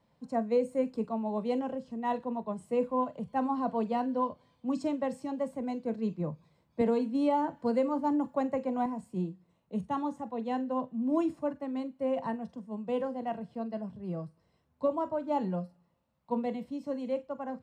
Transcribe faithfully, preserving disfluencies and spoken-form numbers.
Muchas veces que como gobierno regional, como consejo, estamos apoyando mucha inversión de cemento y ripio, pero hoy día podemos darnos cuenta que no es así. Estamos apoyando muy fuertemente a nuestros bomberos de la región de Los Ríos. ¿Cómo apoyarlos? Con beneficio directo para